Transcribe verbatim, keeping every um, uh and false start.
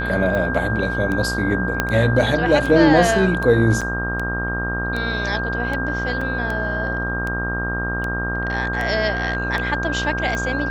انا بحب الافلام المصري جدا، يعني بحب كنت بحب الافلام المصري الكويسه. امم انا كنت بحب فيلم آه، آه، انا حتى مش فاكره اسامي